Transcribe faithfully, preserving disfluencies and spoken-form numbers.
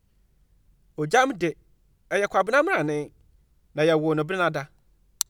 Ogyam de, ɛyɛ Kwabena Mrane, na yɛwoo no Benada.